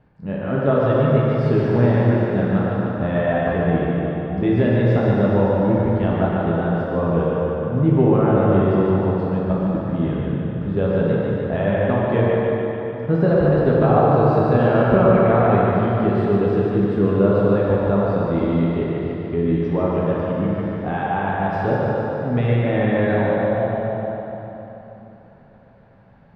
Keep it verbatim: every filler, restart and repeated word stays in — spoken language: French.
Un de leurs amis, mais qui se joint à eux finalement, euh, après des, des années sans les avoir vus, puis qui embarquent dans l'histoire euh, niveau un, alors que les autres ont continué de partir depuis euh, plusieurs années. Euh, donc, euh, ça c'était la prémisse de base, c'était un peu un regard geek sur cette culture-là, sur l'importance des, que, que les joueurs attribuent à, à, à ça. Mais euh,